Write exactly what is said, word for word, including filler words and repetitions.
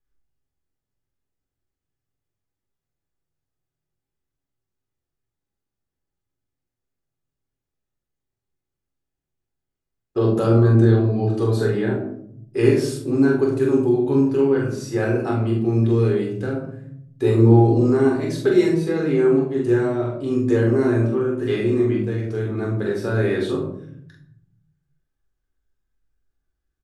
Totalmente un gusto sería. Es una cuestión un poco controversial a mi punto de vista. Tengo una experiencia, digamos que ya interna dentro del trading, en vista que estoy en una empresa de eso.